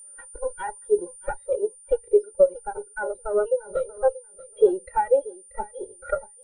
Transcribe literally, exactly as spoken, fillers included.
რომ ადგილის სახელის ფიქრის გორის სამწმანო სავალი უნდა იყოს ფეიქარი, ფეიქარი,